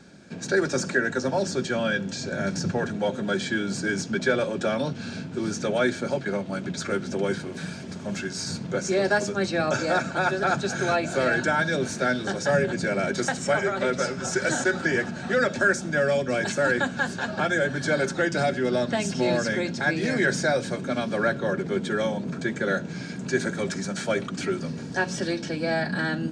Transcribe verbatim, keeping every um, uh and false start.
Stay with us, Ciara, because I'm also joined and supporting Walk in My Shoes is Majella O'Donnell, who is the wife, I hope you don't mind being described as the wife of the country's best. Yeah, that's my job, yeah. I'm just, I'm just the wife. Sorry, yeah. Daniel's, Daniel's, sorry, Majella. I just find right. it, uh, simply, you're a person in your own right, sorry. Anyway, Majella, it's great to have you along Thank this you, morning. It's great to and be you here. Yourself have gone on the record about your own particular difficulties and fighting through them. Absolutely, yeah. Um,